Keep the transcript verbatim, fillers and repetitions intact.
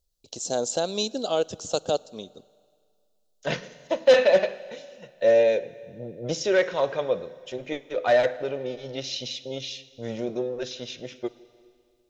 Peki sen sen miydin, artık sakat mıydın? Ee, bir süre kalkamadım. Çünkü ayaklarım iyice şişmiş, vücudum da şişmiş.